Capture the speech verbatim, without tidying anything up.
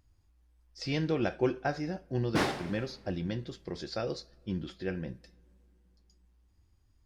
Siendo la col ácida uno de los primeros alimentos procesados industrialmente.